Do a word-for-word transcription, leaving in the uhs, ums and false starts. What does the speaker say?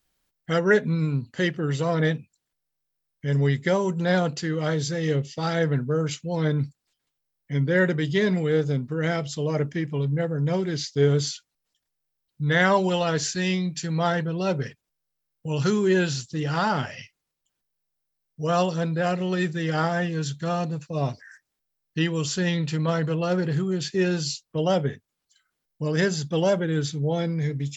I've written papers on it. And we go now to Isaiah five and verse one. And there to begin with, and perhaps a lot of people have never noticed this, now will I sing to my beloved. Well, who is the I? Well, undoubtedly the I is God the Father. He will sing to my beloved. Who is his beloved? Well, his beloved is the one who became